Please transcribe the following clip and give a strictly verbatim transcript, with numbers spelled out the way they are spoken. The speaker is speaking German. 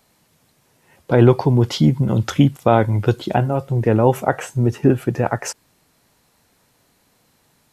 Bei Lokomotiven und Triebwagen wird die Anordnung der Laufachsen mit Hilfe der Achsen